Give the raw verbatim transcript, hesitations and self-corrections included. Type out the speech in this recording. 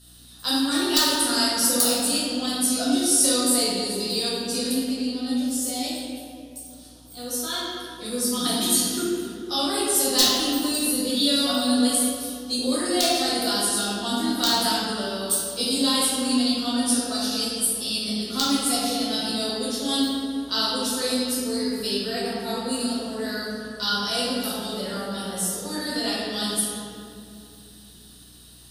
I'm running out of time, so I did want to, I'm just so excited for this video. Do you have anything you want to just say? It was fun. It was fun. Alright, so that concludes the video. I'm going to list the order that I tried the glasses on, one through five down below. If you guys can leave any comments or questions in the comment section and let me know which one, uh, which frames were your favorite. I'm probably going to order, um, I have a couple that are on my list to order that I want